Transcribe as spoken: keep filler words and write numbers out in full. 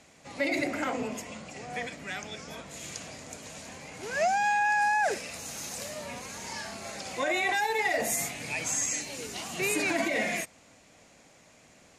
Maybe the ground won't. Maybe the gravel won't. Woo! What do you notice? Nice. Science.